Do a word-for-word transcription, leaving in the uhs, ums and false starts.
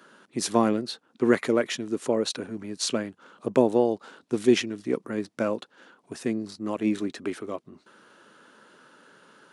His violence, the recollection of the forester whom he had slain, above all, the vision of the upraised belt, were things not easily to be forgotten.